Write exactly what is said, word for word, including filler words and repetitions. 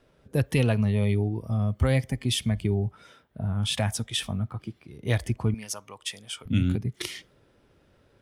De tényleg nagyon jó projektek is, meg jó srácok is vannak, akik értik, hogy mi ez a blockchain és hogy mm. működik.